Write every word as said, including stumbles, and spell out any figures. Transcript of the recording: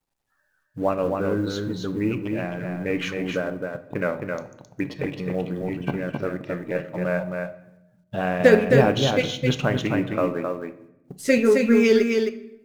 one of one those in the week, week and, and make sure that, that you know you know we're taking all the nutrients that we can get from that. And so, yeah, just, just, just trying to eat healthy. So you're so really, really